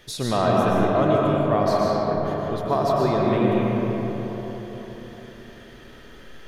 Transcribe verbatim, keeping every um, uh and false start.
surmised that the unequal crossing was possibly a mating